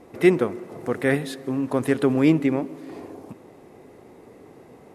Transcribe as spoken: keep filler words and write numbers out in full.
distinto, porque es un concierto muy íntimo,